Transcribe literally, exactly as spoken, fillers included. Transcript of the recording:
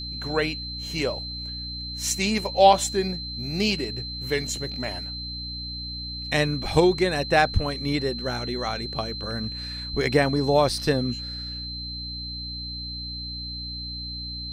great heel. Steve Austin needed Vince McMahon. And Hogan at that point needed Rowdy Roddy Piper. And we, again, we lost him